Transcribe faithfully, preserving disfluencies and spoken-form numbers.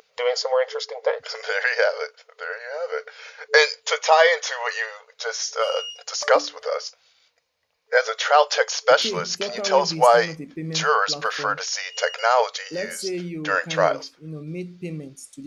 doing some more interesting things. There you have it. There you have it. And to tie into what you just uh, discussed with us, as a trial tech specialist, can you tell us why jurors prefer to see technology used during trials? You know, made payments to